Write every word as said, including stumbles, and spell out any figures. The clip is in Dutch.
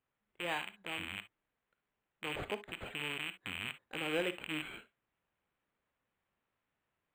ja, dan, dan stopt het gewoon. Mm-hmm. En dan wil ik niet